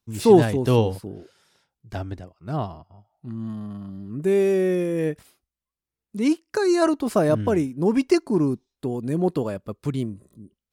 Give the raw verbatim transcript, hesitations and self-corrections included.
にしないとダメだわな。うーんでで一回やるとさやっぱり伸びてくると根元がやっぱプリン